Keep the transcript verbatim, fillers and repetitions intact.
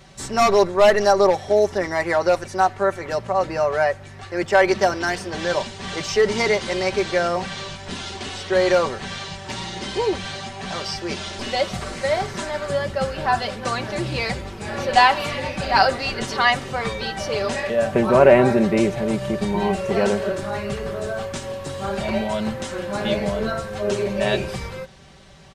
snuggled right in that little hole thing right here, although if it's not perfect, it'll probably be all right. Then we try to get that one nice in the middle. It should hit it and make it go straight over. Woo! That was sweet. This, this, whenever we let go, we have it going through here. So that's, that would be the time for V two. Yeah. There's a lot of M's and B's. How do you keep them all together? M one, V one, X.